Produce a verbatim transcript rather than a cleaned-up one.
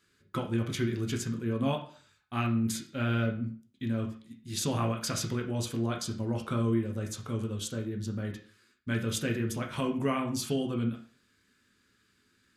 got the opportunity legitimately or not. And, um, you know, you saw how accessible it was for the likes of Morocco. You know, they took over those stadiums and made made those stadiums like home grounds for them. And